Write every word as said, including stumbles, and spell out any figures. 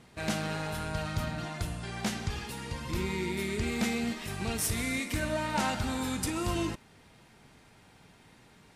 Masih kelak ku jumpa.